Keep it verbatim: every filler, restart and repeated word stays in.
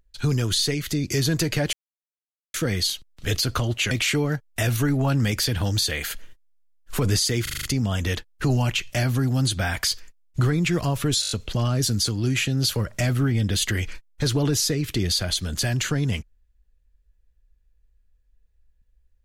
who knows safety isn't a catchphrase, it's a culture. Make sure everyone makes it home safe. For the safety-minded who watch everyone's backs, Grainger offers supplies and solutions for every industry, as well as safety assessments and training.